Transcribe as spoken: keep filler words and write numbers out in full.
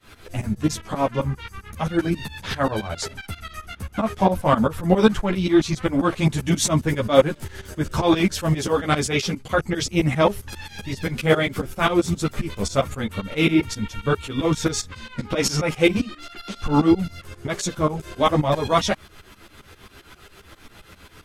and this problem utterly paralyzing. Not Paul Farmer. For more than twenty years, he's been working to do something about it. With colleagues from his organization, Partners in Health, he's been caring for thousands of people suffering from AIDS and tuberculosis in places like Haiti, Peru, Mexico, Guatemala, Russia,